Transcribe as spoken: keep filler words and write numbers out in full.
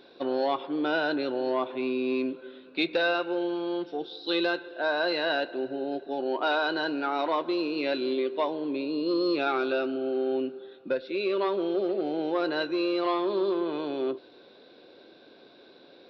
الرحمن الرحيم كتاب فصلت آياته قرآنا عربيا لقوم يعلمون بشيرا ونذيرا